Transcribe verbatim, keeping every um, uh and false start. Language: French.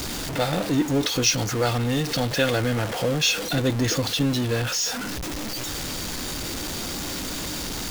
Bas et autres gens Voarnais tentèrent la même approche, avec des fortunes diverses.